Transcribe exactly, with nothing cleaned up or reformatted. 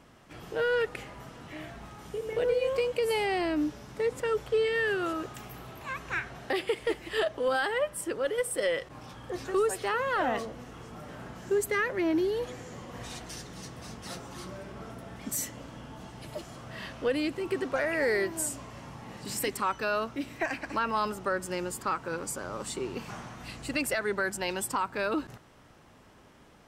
Look. What do you think of them? They're so cute. What? What is it? Who's that? Who's that, Randy? What do you think of the birds? Did you say Taco? Yeah. My mom's bird's name is Taco, so she she thinks every bird's name is Taco.